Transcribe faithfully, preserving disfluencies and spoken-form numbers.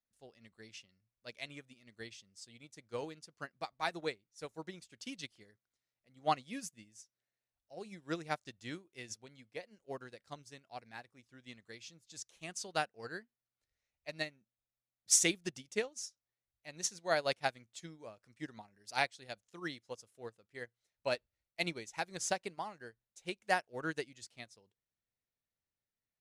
full integration, like any of the integrations. So you need to go into print. But by the way, so if we're being strategic here and you want to use these, all you really have to do is when you get an order that comes in automatically through the integrations, just cancel that order and then save the details. And this is where I like having two uh, computer monitors. I actually have three plus a fourth up here. But anyways, having a second monitor, take that order that you just canceled,